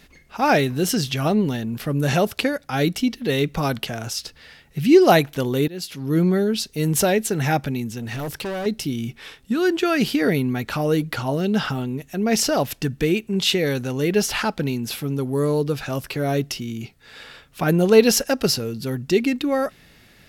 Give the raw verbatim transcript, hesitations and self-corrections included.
Hi, this is John Lynn from the Healthcare I T Today podcast. If you like the latest rumors, insights, and happenings in healthcare I T, you'll enjoy hearing my colleague Colin Hung and myself debate and share the latest happenings from the world of healthcare I T. Find the latest episodes or dig into our